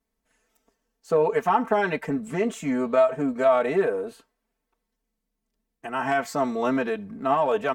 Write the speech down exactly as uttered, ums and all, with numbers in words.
So if I'm trying to convince you about who God is, and I have some limited knowledge,